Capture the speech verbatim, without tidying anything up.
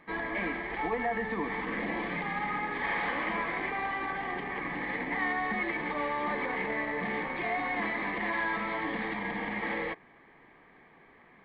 Escuela de Surf.